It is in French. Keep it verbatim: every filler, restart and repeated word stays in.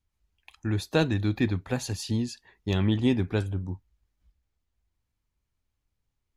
Le stade est doté de places assises et un millier de places debout.